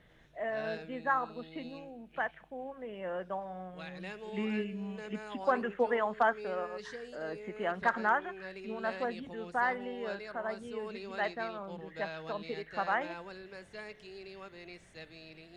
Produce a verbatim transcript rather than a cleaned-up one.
Euh, des arbres chez nous, pas trop, mais euh, dans les, les petits coins de forêt en face, euh, euh, c'était un carnage. Nous, on a choisi de ne pas aller euh, travailler jeudi matin, de faire tout en télétravail.